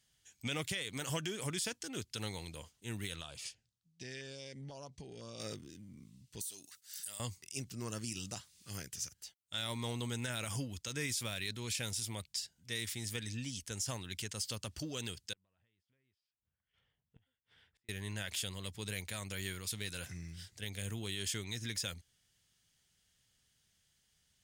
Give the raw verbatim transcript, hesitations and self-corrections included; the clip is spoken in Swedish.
Men okej, okay, men har du, har du sett en utter någon gång då? In real life? Det är bara på, på zoo. Ja. Inte några vilda, det har jag inte sett. Ja, men om de är nära hotade i Sverige, då känns det som att det finns väldigt liten sannolikhet att stöta på en utter. Se den in action, hålla på att dränka andra djur och så vidare. Mm. Dränka en rådjursunge till exempel.